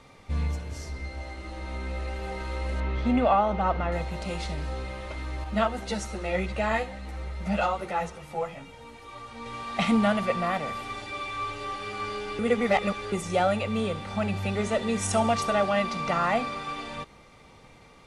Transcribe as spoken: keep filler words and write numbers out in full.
He knew all about my reputation. Not with just the married guy, but all the guys before him. And none of it mattered. He was yelling at me and pointing fingers at me so much that I wanted to die.